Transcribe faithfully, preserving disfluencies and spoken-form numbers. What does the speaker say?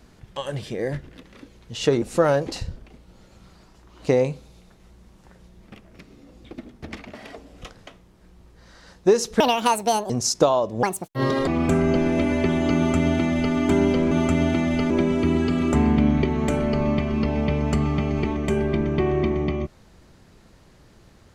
on here and show you front. Okay. This printer has been installed once before.